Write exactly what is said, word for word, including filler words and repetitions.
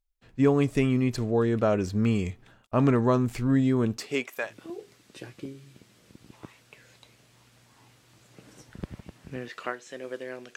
The only thing you need to worry about is me. I'm gonna run through you and take that... Oh, Jackie. There's Carson over there on the